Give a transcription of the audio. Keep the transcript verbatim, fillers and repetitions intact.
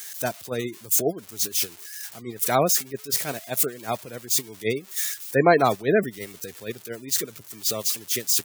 that play the forward position. I mean, if Dallas can get this kind of effort and output every single game, they might not win every game that they play, but they're at least going to put themselves in a chance to